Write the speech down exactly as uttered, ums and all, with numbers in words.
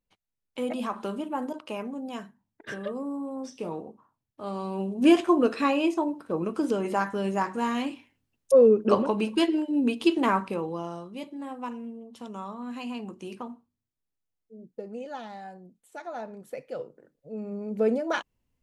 Ê, đi học tớ viết văn rất kém luôn nha. Tớ kiểu ờ, viết không được hay ấy, xong kiểu nó cứ rời rạc rời rạc ra ấy. Ừ, đúng Cậu rồi. có bí quyết bí kíp nào kiểu ờ, viết văn cho nó hay hay một tí không? Ừ, tớ nghĩ là chắc là mình sẽ kiểu ừm, với những bạn